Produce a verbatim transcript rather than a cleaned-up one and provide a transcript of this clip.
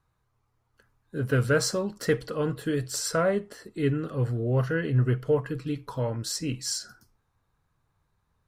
The vessel tipped onto its side in of water in reportedly calm seas.